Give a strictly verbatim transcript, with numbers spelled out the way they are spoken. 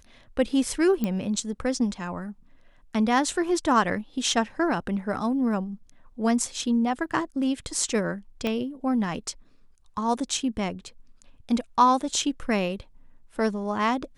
but he threw him into the prison tower. And as for his daughter, he shut her up in her own room, whence she never got leave to stir day or night. All that she begged, and all that she prayed, for the lad